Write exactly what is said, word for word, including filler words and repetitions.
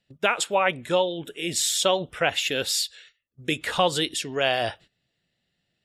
That's why gold is so precious, because it's rare.